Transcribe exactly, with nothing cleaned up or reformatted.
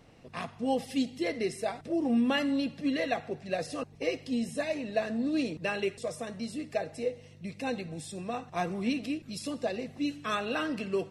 a profité de ça pour manipuler la population et qu'ils aillent la nuit dans les soixante-dix-huit quartiers du camp de Bousouma à Ruhigi. Ils sont allés pire en langue locale.